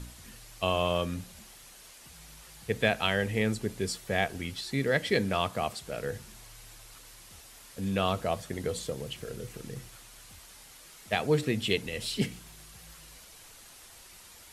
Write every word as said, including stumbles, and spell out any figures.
Um, hit that Iron Hands with this Fat Leech Seed, or actually a knockoff's better. A knockoff's gonna go so much further for me. That was legitness.